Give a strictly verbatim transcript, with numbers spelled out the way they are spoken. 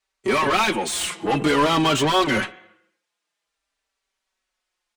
Your rivals won't be around much longer.